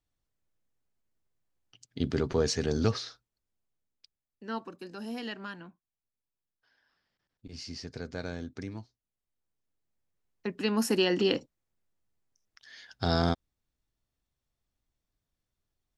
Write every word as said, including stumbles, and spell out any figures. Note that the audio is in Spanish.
Y pero puede ser el dos. No, porque el dos es el hermano. ¿Y si se tratara del primo? El primo sería el diez. Ah,